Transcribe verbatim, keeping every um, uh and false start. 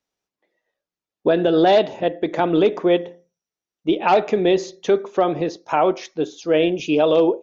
When the lead had become liquid, the alchemist took from his pouch the strange yellow